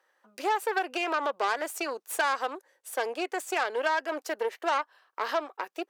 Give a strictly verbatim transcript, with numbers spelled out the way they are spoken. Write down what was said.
अभ्यासवर्गे मम बालस्य उत्साहं, सङ्गीतस्य अनुरागं च दृष्ट्वा अहम् अति